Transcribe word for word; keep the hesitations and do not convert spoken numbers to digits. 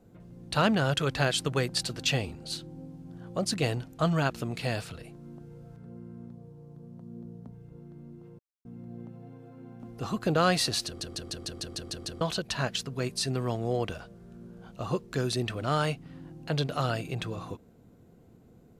Time now to attach the weights to the chains. Once again, unwrap them carefully. The hook and eye system does not attach the weights in the wrong order. A hook goes into an eye and an eye into a hook.